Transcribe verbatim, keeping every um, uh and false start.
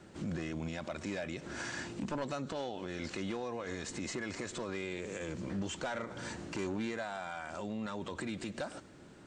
de unidad partidaria, y por lo tanto el que yo este, hiciera el gesto de eh, buscar que hubiera una autocrítica